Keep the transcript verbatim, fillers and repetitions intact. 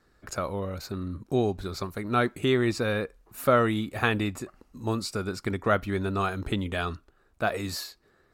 or some orbs or something. Nope, here is a furry-handed monster that's going to grab you in the night and pin you down. That is